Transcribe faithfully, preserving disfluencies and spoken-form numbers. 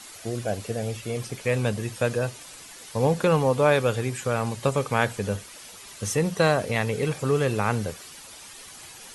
مين بعد كده ماشي يمسك ريال مدريد فجأة؟ فممكن الموضوع يبقى غريب شوية، أنا متفق معاك في ده. بس انت يعني ايه الحلول اللي عندك؟